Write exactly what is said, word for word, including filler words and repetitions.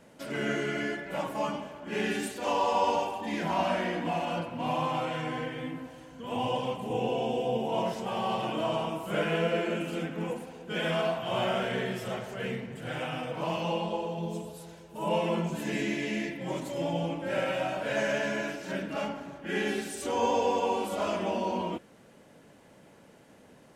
Stück davon ist doch die Heimat mein, dort wo auf schmaler Felsenkluft der Eiser schwingt heraus. Von Sigmunds Thron der Esch entlang bis zu Saron.